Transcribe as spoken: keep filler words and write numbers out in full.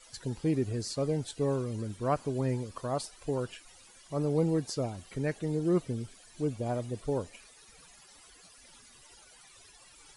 has completed his southern storeroom and brought the wing across the porch on the windward side, connecting the roofing with that of the porch.